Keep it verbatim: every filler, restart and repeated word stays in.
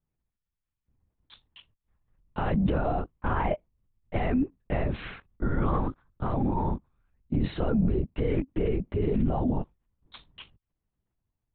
Àjọ I M F ran àwọn ìsọ̀gbè kéékèèké lọ́wọ́.